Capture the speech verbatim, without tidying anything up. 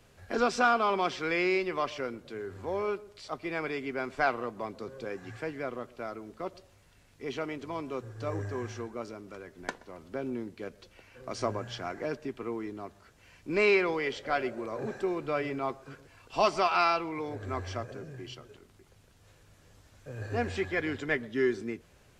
Ez a szánalmas lény vasöntő volt, aki nemrégiben felrobbantotta egyik fegyverraktárunkat, és amint mondotta, utolsó gazembereknek tart bennünket, a szabadság eltipróinak, Néró és Caligula utódainak, hazaárulóknak, stb. stb. Nem sikerült meggyőzni